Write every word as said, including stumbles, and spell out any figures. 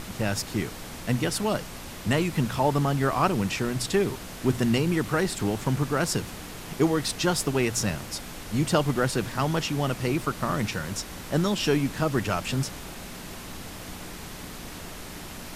TaskQ. And guess what? Now you can call them on your auto insurance too, with the Name Your Price tool from Progressive. It works just the way it sounds. You tell Progressive how much you want to pay for car insurance, and they'll show you coverage options